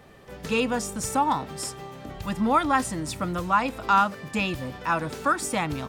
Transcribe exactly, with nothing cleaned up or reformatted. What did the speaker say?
gave us the Psalms, with more lessons from the life of David out of First Samuel